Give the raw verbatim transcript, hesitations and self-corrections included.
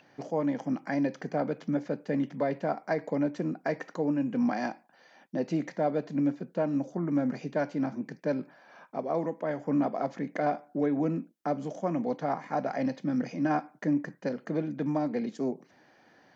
ዝኾነ ይኹን ዓይነት ክታበት መፈተኒት ባይታ ኣይኮነትን ኣይክትከውንን ድማ እያ ነቲ ክታበት ንምፍታን ንኩሉ መምርሒታት ኢና ክንክተል ኣብ ኣውሮጳ ይኹን ኣብ ኣፍሪቃ ወይ እውን ኣብ ዝኾነ ቦታ ሓደ ዓይነት መምርሒና ክንክተል ክብል ድማ ገሊጹ